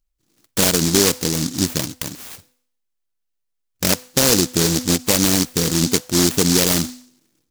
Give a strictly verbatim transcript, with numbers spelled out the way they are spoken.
kävin Luotolan isän kanssa. Räppä oli tehnyt mukanaan perintöpuisen jalan,